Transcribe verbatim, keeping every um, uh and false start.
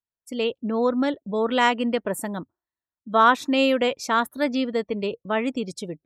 ിലെ normal ബോർലാഗിന്റെ പ്രസംഗം വാർഷ്ണേയുടെ ശാസ്ത്രജീവിതത്തിന്റെ വഴി തിരിച്ചുവിട്ടു.